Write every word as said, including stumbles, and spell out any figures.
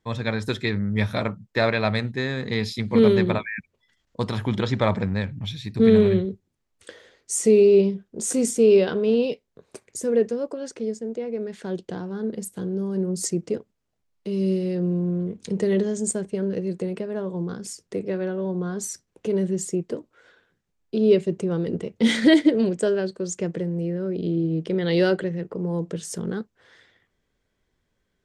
Vamos a sacar de esto es que viajar te abre la mente, es importante para Mm, ver otras culturas y para aprender. No sé si tú opinas lo mismo. mm. Sí, sí, sí. A mí, sobre todo cosas que yo sentía que me faltaban estando en un sitio. Em, en tener esa sensación de decir, tiene que haber algo más, tiene que haber algo más que necesito. Y efectivamente, muchas de las cosas que he aprendido y que me han ayudado a crecer como persona